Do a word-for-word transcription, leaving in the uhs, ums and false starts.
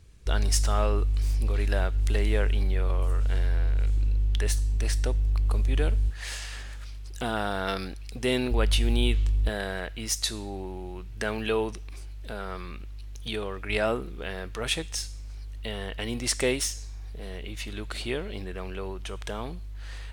uninstall Gorilla Player in your uh, des desktop computer. Um, then what you need uh, is to download um, your Grial uh, projects, uh, and in this case, uh, if you look here in the download drop down,